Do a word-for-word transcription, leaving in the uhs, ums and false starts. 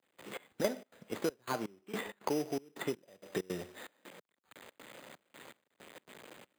Men i stedet har vi jo det gode hoved til at øh,